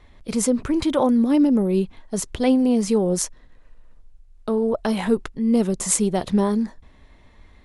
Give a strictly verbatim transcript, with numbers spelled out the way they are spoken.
It is imprinted on my memory as plainly as yours. Oh, I hope never to see that man.